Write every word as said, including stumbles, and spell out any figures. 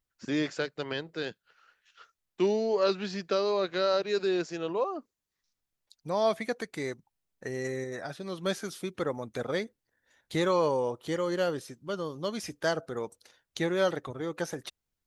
Sí, exactamente. ¿Tú has visitado acá área de Sinaloa? No, fíjate que eh, hace unos meses fui, pero a Monterrey. Quiero, quiero ir a visitar, bueno, no visitar, pero quiero ir al recorrido que hace el Che.